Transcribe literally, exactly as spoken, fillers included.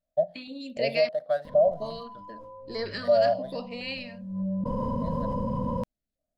Sim, entregar até quase igual. Eu mandar pro correio.